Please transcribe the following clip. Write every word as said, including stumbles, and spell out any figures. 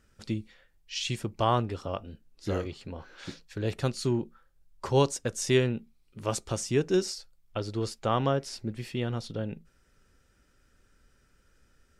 auf die schiefe Bahn geraten, sage ja. ich mal. Vielleicht kannst du kurz erzählen, was passiert ist. Also du hast damals, mit wie vielen Jahren hast du deinen